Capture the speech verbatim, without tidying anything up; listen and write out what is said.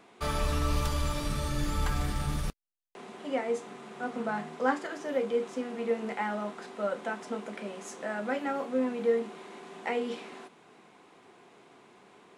Hey guys, welcome back. Last episode I did say we'd be doing the airlocks, but that's not the case. Uh, right now what we're going to be doing, I